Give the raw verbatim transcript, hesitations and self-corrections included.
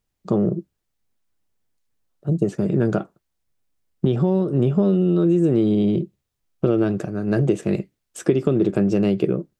かもう、なんていうんですかね、なんか、日本、日本のディズニーほどなんかな、なんていうんですかね、作り込んでる感じじゃないけど、